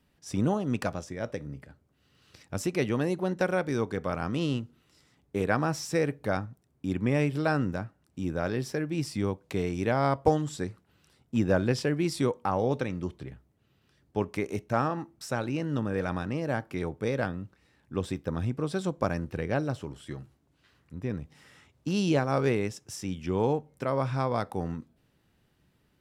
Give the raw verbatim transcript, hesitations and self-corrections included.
sino en mi capacidad técnica. Así que yo me di cuenta rápido que para mí era más cerca irme a Irlanda y darle el servicio que ir a Ponce y darle el servicio a otra industria. Porque estaban saliéndome de la manera que operan los sistemas y procesos para entregar la solución. ¿Entiendes? Y a la vez, si yo trabajaba con